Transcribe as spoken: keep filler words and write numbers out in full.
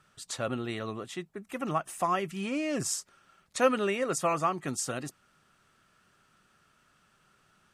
was terminally ill. She'd been given like five years. Terminally ill, as far as I'm concerned, is